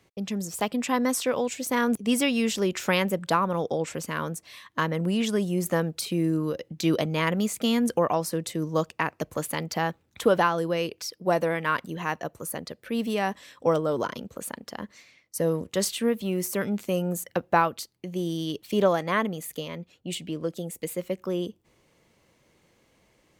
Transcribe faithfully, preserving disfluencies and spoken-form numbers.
In terms of second trimester ultrasounds, these are usually transabdominal ultrasounds, um, and we usually use them to do anatomy scans or also to look at the placenta to evaluate whether or not you have a placenta previa or a low-lying placenta. So just to review certain things about the fetal anatomy scan, you should be looking specifically